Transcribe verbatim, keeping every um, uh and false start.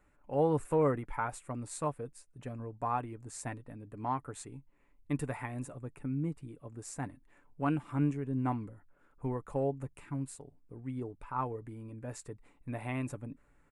All authority passed from the Soviets, the general body of the Senate and the democracy, into the hands of a committee of the Senate, one hundred in number, who were called the Council, the real power being invested in the hands of an